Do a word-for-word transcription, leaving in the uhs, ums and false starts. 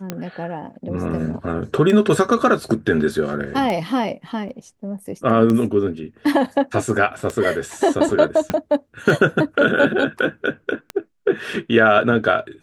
うん、だから、どうしてうん、も。あの鳥のトサカから作ってんですよ、あれ。はい、はい、はい、知ってます、知ってあ、ごます。存知。さすが、さすがです。さすがです。いや、なんか、